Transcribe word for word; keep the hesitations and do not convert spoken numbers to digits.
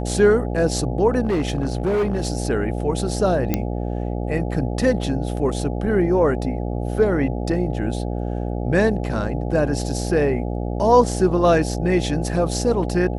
Sir, as subordination is very necessary for society, and contentions for superiority very dangerous, mankind, that is to say, all civilized nations, have settled it